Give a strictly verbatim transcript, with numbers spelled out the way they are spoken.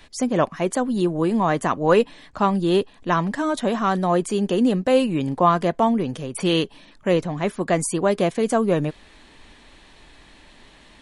星期六喺州議會外集會抗議南卡取下內戰紀念碑懸掛嘅邦聯旗幟，佢哋同喺附近示威嘅非洲裔美